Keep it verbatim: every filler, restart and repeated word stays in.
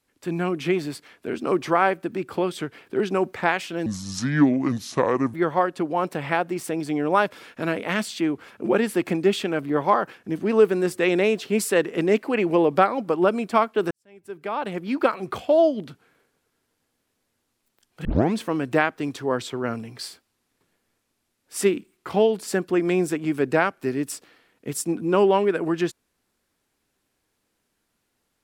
to know Jesus. There's no drive to be closer. There's no passion and zeal inside of your heart to want to have these things in your life. And I asked you, what is the condition of your heart? And if we live in this day and age, he said, iniquity will abound, but let me talk to the saints of God. Have you gotten cold? But it comes from adapting to our surroundings. See, cold simply means that you've adapted. It's, it's no longer that we're just